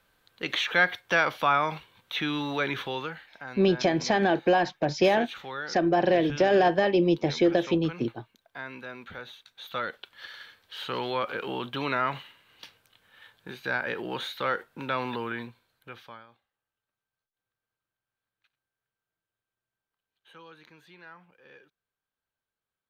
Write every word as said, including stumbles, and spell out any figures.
Extract that file to any folder. Mitjançant el pla especial se'n va realitzar la delimitació definitiva. And then press start. So what it will do now is that it will start downloading the file. So as you can see now, it